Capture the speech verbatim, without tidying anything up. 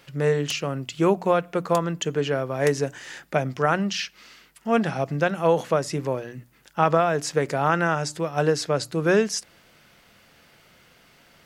Milch und Joghurt bekommen, typischerweise beim Brunch, und haben dann auch, was sie wollen. Aber als Veganer hast du alles, was du willst.